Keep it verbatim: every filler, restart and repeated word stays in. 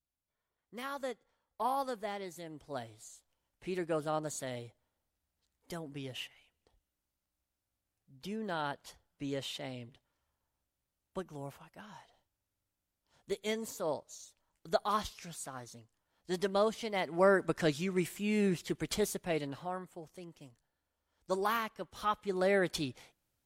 Now that all of that is in place, Peter goes on to say, don't be ashamed. Do not be ashamed, but glorify God. The insults, the ostracizing, the demotion at work because you refuse to participate in harmful thinking, the lack of popularity